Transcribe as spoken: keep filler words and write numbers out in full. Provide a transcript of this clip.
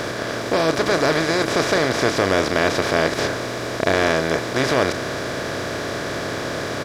Well, it depends. I mean, it's the same system as Mass Effect, and these ones